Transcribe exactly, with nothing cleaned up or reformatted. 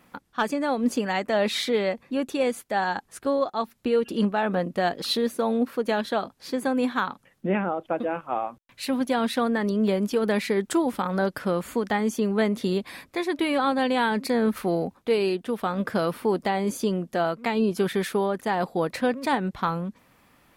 好，现在我们请来的是 U T S 的 School of Built Environment 的施松副教授。施松你好。你好，大家好。施副教授呢，您研究的是住房的可负担性问题，但是对于澳大利亚政府对住房可负担性的干预，就是说在火车站旁